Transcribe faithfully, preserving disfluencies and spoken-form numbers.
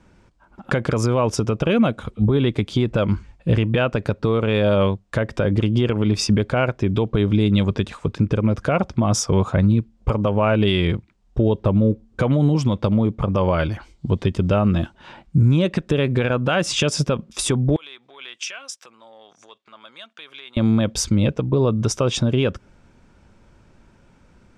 Как развивался этот рынок, были какие-то ребята, которые как-то агрегировали в себе карты до появления вот этих вот интернет-карт массовых, они продавали по тому, кому нужно, тому и продавали вот эти данные. Некоторые города, сейчас это все более и более часто, но вот на момент появления Maps.me это было достаточно редко.